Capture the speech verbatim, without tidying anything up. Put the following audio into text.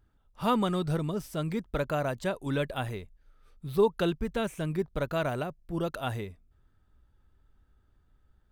हा मनोधर्म संगीत प्रकाराच्या उलट आहे, जो कल्पिता संगीत प्रकाराला पूरक आहे.